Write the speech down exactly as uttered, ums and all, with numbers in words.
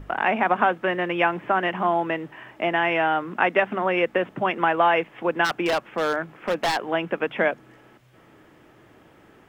I have a husband and a young son at home, and and I um I definitely at this point in my life would not be up for for that length of a trip.